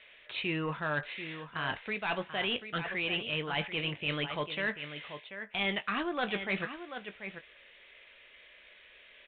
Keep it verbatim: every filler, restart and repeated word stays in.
to her uh, free Bible study uh, free Bible on creating study, a life-giving family, life-giving culture. family culture. And I would love and to pray for I would love to pray for